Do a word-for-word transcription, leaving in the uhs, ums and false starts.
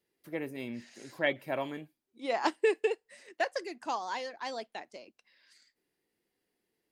forget his name, Craig Kettleman. Yeah, that's a good call. I I like that take.